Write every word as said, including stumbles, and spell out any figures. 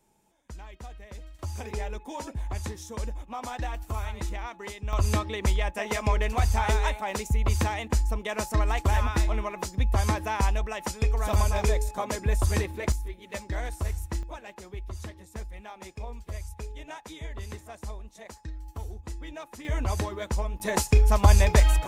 Night or day, cause the girl could and she should. Mama that fine, can't breathe, nothing ugly. Me I tell you more than one time. I finally see the sign. Some girls so I like them. Only one of the big time as I know life is a little around. Some on the vex, come me bliss with the flex. Figure them girls sex. What like a wicked, check yourself in on me complex. You're not here, then it's a sound check. Oh, we not fear no boy we come test. Some on the vex.